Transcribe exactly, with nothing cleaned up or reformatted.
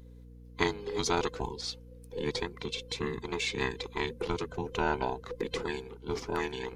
In his articles, he attempted to initiate a political dialogue between Lithuanian